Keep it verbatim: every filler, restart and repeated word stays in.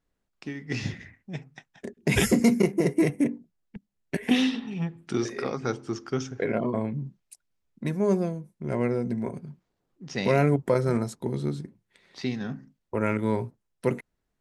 ¿Qué, qué? Tus Sí, cosas, tus cosas. pero ni modo, la verdad, ni modo. Por Sí, algo pasan las cosas y sí, ¿no? por algo, ¿por